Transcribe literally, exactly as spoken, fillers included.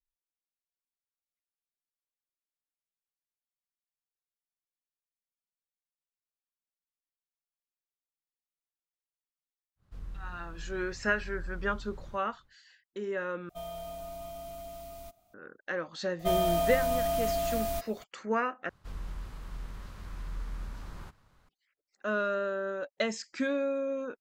Ah, je, ça, je veux bien te croire. Et euh, alors, j'avais une dernière question pour toi. Euh, est-ce que